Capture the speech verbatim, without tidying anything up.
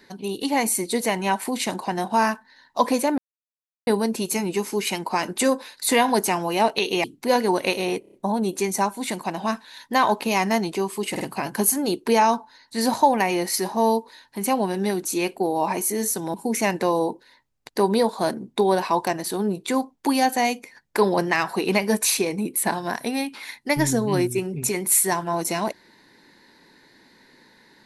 你一开始就讲你要付全款的话，OK，这样没有问题，这样你就付全款。就虽然我讲我要 A A，不要给我 A A，然后你坚持要付全款的话，那 OK 啊，那你就付全款。可是你不要就是后来的时候，很像我们没有结果，还是什么互相都都没有很多的好感的时候，你就不要再跟我拿回那个钱，你知道吗？因为那个时候嗯我已经嗯嗯坚持了嘛，我讲要